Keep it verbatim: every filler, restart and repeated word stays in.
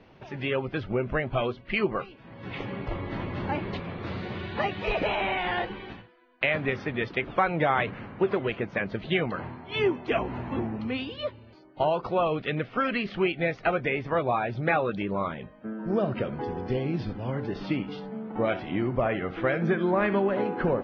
What's the deal with this whimpering post-puber? I, I can't! And this sadistic fun guy with a wicked sense of humor. You don't fool me! All clothed in the fruity sweetness of a Days of Our Lives melody line. Welcome to the Days of Our Deceased, brought to you by your friends at Lime Away Corp.